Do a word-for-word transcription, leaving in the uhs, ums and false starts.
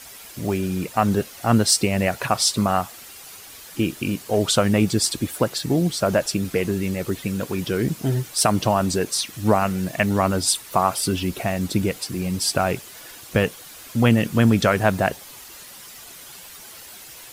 we under, understand our customer. It, it also needs us to be flexible, so that's embedded in everything that we do. Mm-hmm. Sometimes it's run and run as fast as you can to get to the end state. But when it when we don't have that